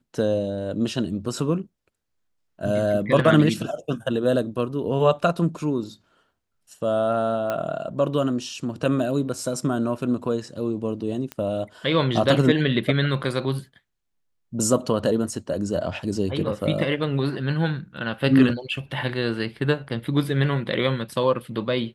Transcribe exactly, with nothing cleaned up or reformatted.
ميشن امبوسيبل. دي آه بتتكلم برضه انا عن ماليش ايه في بقى؟ الاكشن، خلي بالك، برضه هو بتاع توم كروز. فبرضه انا مش مهتم قوي، بس اسمع ان هو فيلم كويس قوي برضه يعني، ايوه، مش ده فاعتقد ان الفيلم اللي فيه منه كذا جزء؟ بالظبط هو تقريبا ست اجزاء او حاجه زي كده. ايوه، ف في تقريبا جزء منهم، انا فاكر ان مم. انا شفت حاجه زي كده، كان في جزء منهم تقريبا متصور في دبي.